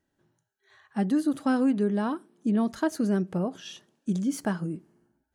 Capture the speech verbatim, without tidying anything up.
À deux ou trois rues de là, il entra sous un porche, il disparut.